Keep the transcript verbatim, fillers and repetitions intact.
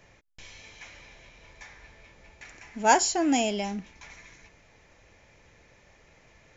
ваша неля